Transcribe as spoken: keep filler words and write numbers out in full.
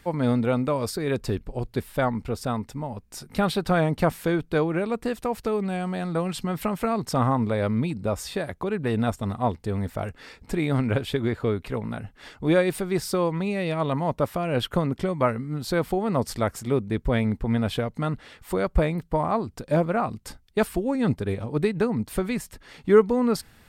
av mig under en dag så är det typ åttiofem procent mat. Kanske tar jag en kaffe ute och relativt ofta unnar jag mig en lunch, men framförallt så handlar jag middagskäk och det blir nästan alltid ungefär trehundratjugosju kronor. Och jag är förvisso med i alla mataffärers kundklubbar så jag får väl något slags luddig poäng på mina köp, men får jag poäng på allt, överallt? Jag får ju inte det och det är dumt, för visst, Eurobonus